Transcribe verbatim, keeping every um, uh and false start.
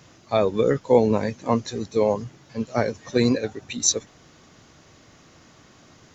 I'll work all night until dawn, and I'll clean every piece of